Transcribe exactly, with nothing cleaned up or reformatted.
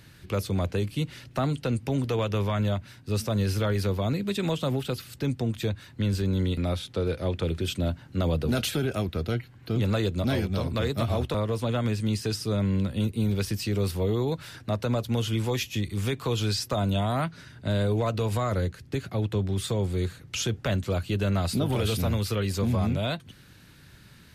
Placu Matejki. Tam ten punkt do ładowania zostanie zrealizowany i będzie można wówczas w tym punkcie między innymi na cztery auta elektryczne naładować. Na cztery auta, tak? To... Nie, na jedno na auto. Jedno auto. Na jedno auto. Rozmawiamy z Ministerstwem Inwestycji i Rozwoju na temat możliwości wykorzystania e, ładowarek tych autobusowych przy pętlach jedenastu, no które zostaną zrealizowane. Mhm.